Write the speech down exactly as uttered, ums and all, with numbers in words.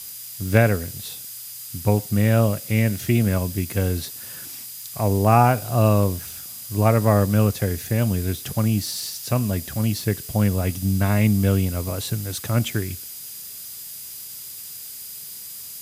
veterans, both male and female, because a lot of a lot of our military family, there's twenty something like twenty-six point nine million of us in this country.